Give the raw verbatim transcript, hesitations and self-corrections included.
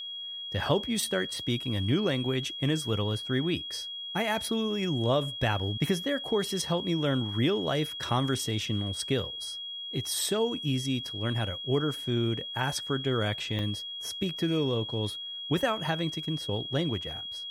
to help you start speaking a new language in as little as three weeks. I absolutely love Babbel because their courses help me learn real-life conversational skills. It's so easy to learn how to order food, ask for directions, speak to the locals, without having to consult language apps.